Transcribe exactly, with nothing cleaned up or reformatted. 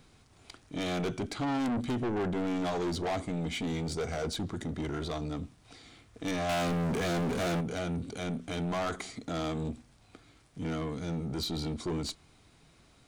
And at the time, people were doing all these walking machines that had supercomputers on them. And, and, and, and, and, and Mark, um, you know, and this was influenced